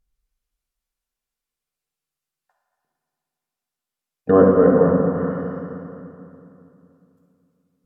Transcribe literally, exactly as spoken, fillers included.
Ouais, ouais, ouais.